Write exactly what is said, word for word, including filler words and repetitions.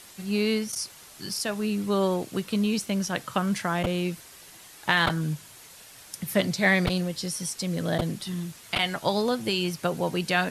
use, so we will, we can use things like Contrave, um, phentermine, which is a stimulant, mm. and all of these, but what we don't